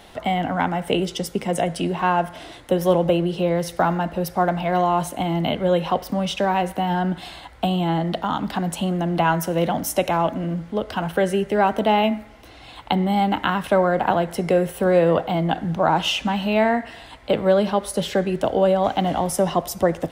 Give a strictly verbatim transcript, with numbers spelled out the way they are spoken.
and around my face, just because I do have those little baby hairs from my postpartum hair loss, and it really helps moisturize them and um, kind of tame them down so they don't stick out and look kind of frizzy throughout the day. And then afterward, I like to go through and brush my hair. It really helps distribute the oil, and it also helps break the